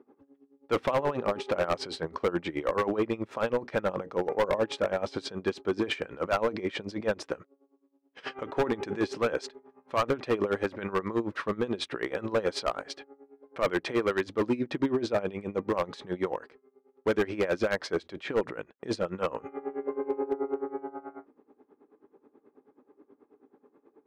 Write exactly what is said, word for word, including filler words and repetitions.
The following archdiocesan clergy are awaiting final canonical or archdiocesan disposition of allegations against them. According to this list, Father Taylor has been removed from ministry and laicized. Father Taylor is believed to be residing in the Bronx, New York. Whether he has access to children is unknown.